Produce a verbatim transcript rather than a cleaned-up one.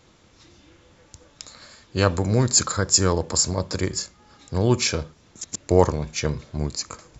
я бы мультик хотела посмотреть но лучше порно чем мультик